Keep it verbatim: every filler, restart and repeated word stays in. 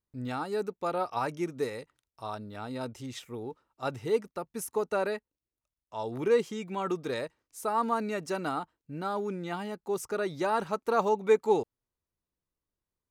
ನ್ಯಾಯದ್ ಪರ ಆಗಿರ್ದೇ ಆ ನ್ಯಾಯಾಧೀಶ್ರು ಅದ್ಹೇಗ್ ತಪ್ಪಿಸ್ಕೋತಾರೆ?! ಅವ್ರೇ ಹೀಗ್ ಮಾಡುದ್ರೆ ಸಾಮಾನ್ಯ ಜನ ನಾವು ನ್ಯಾಯಕ್ಕೋಸ್ಕರ ಯಾರ್ ಹತ್ರ ಹೋಗ್ಬೇಕು?!